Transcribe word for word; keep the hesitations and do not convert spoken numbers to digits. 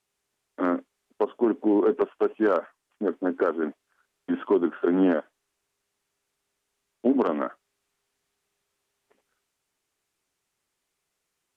поскольку эта статья смертная казнь из кодекса не убрана,